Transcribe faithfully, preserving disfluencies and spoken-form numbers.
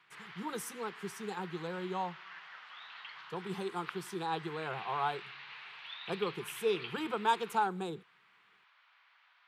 You wanna sing like Christina Aguilera, y'all? Don't be hating on Christina Aguilera, all right? That girl could sing. Reba McEntire, maybe.